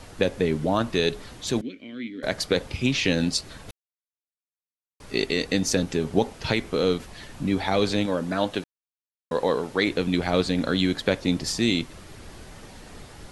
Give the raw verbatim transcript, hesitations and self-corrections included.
that they wanted. So what are your expectations I- incentive? What type of new housing or amount of or, or rate of new housing are you expecting to see?